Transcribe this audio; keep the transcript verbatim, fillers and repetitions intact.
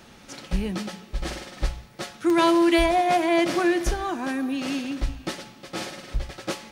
Him, proud Edward's army